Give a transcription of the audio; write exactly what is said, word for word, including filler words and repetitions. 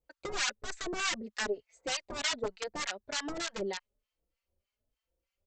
ଅତି ଅଳ୍ପ ସମୟ ଭିତରେ ସେ ତାର ଯୋଗ୍ୟତାର ପ୍ରମାଣ ଦେଲା।